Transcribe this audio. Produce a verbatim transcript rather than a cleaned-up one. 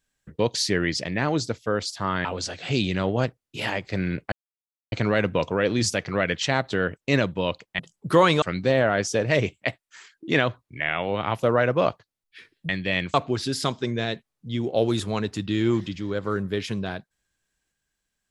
book series. And that was the first time I was like, hey, you know what? Yeah, I can, I can write a book, or at least I can write a chapter in a book. And growing up from there, I said, hey, you know, now I'll have to write a book. And then was this something that you always wanted to do? Did you ever envision that